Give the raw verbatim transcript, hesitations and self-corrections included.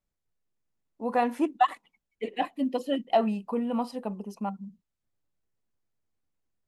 وكان في البخت. البخت انتصرت قوي، كل مصر كانت بتسمعها.